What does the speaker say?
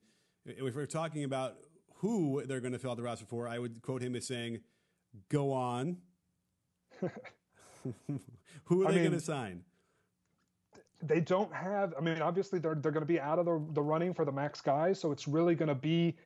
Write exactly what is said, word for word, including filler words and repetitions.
if we're talking about who they're going to fill out the roster for, I would quote him as saying, "Go on." Who are I they going to sign? They don't have. I mean, obviously they're they're going to be out of the the running for the max guys, so it's really going to be